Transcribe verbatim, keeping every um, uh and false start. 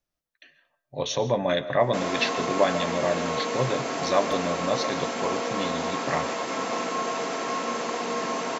Особа має право на відшкодування моральної шкоди, завданої внаслідок порушення її прав.